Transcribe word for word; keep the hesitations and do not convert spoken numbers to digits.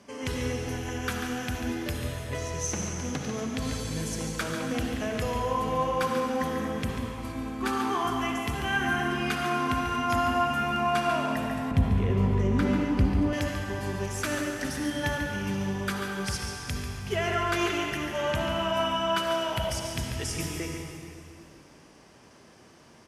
Necesito tu amor, me hace falta el calor. Cómo te extraño. Quiero tener tu cuerpo, besar tus labios. Quiero oír tu voz, decirte